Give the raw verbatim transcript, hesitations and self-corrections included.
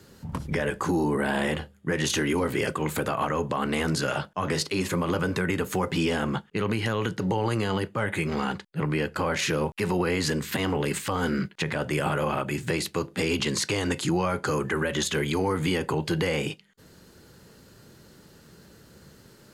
Got a cool ride? Register your vehicle for the Auto Bonanza, August eighth from eleven thirty to four p.m. It'll be held at the bowling alley parking lot. There'll be a car show, giveaways, and family fun. Check out the Auto Hobby Facebook page and scan the Q R code to register your vehicle today.